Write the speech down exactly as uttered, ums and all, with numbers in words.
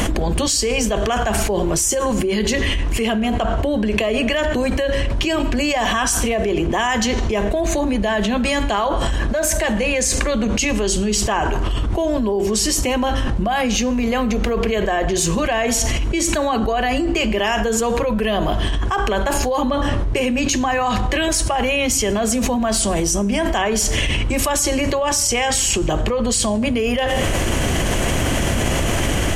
Ponto seis da plataforma Selo Verde, ferramenta pública e gratuita que amplia a rastreabilidade e a conformidade ambiental das cadeias produtivas no estado. Com o novo sistema, mais de um milhão de propriedades rurais estão agora integradas ao programa. A plataforma permite maior transparência nas informações ambientais e facilita o acesso da produção mineira